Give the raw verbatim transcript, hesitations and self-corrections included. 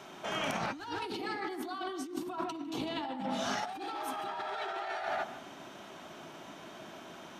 Let me hear it as loud as you fucking can.